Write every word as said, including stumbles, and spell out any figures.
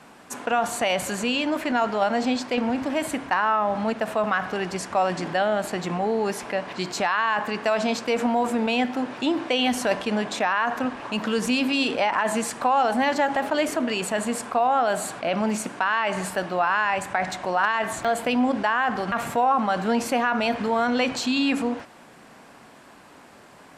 processos, e no final do ano a gente tem muito recital, muita formatura de escola de dança, de música, de teatro, então a gente teve um movimento intenso aqui no teatro, inclusive é, as escolas, né, eu já até falei sobre isso, as escolas é, municipais, estaduais, particulares, elas têm mudado na forma do encerramento do ano letivo.